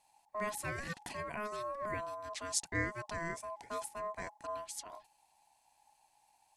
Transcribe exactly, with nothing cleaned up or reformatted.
Marcella came early in the morning and dressed all the dolls and placed them both in the nursery.